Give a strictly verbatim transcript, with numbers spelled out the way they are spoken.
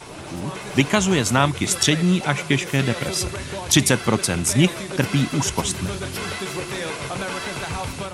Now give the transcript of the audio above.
vykazuje známky střední až těžké deprese. třicet procent z nich trpí úzkostmi.